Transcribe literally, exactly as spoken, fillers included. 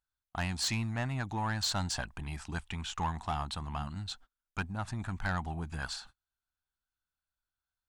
I have seen many a glorious sunset beneath lifting storm clouds on the mountains, but nothing comparable with this.